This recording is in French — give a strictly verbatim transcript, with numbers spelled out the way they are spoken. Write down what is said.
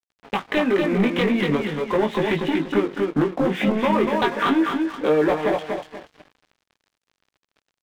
Par quel mécanisme, comment se fait-il que le confinement ait accru euh, la force ?